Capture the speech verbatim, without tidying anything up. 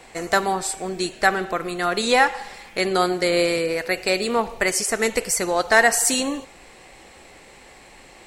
Presentamos un dictamen por minoría en donde requerimos precisamente que se votara sin